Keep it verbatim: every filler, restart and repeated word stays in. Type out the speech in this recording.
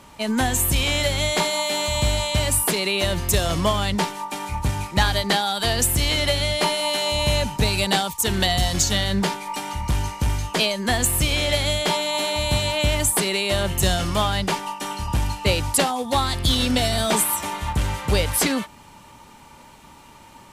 In the city, city of Des Moines, not another city big enough to mention. In the city, city of Des Moines, they don't want emails with two